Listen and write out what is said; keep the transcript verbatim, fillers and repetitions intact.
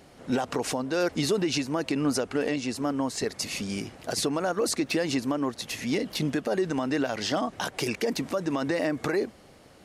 la profondeur, ils ont des gisements que nous appelons un gisement non certifié. À ce moment-là, lorsque tu as un gisement non certifié, tu ne peux pas aller demander l'argent à quelqu'un, tu ne peux pas demander un prêt.